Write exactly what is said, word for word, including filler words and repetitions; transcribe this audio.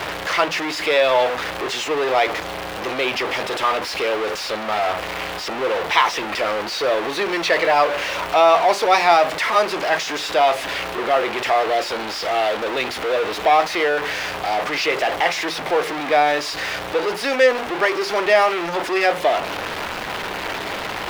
country scale, which is really like the major pentatonic scale with some uh, some little passing tones. So we'll zoom in, check it out. Uh, also, I have tons of extra stuff regarding guitar lessons uh, in the links below this box here. I uh, appreciate that extra support from you guys. But let's zoom in, we'll break this one down, and hopefully have fun.